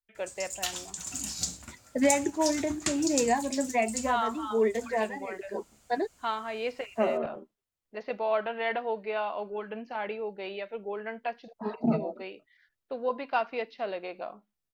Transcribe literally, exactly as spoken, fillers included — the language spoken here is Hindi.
करते हैं पहनना। रेड गोल्डन सही रहेगा, मतलब रेड ज्यादा हाँ नहीं, हाँ, गोल्डन ज्यादा, गोल्डन रेड गोल्डन। कम, है ना? हाँ हाँ, ये सही रहेगा। हाँ जैसे बॉर्डर रेड हो गया और गोल्डन साड़ी हो गई, या फिर गोल्डन टच थोड़ी सी हो हाँ गई, तो वो भी काफी अच्छा लगेगा।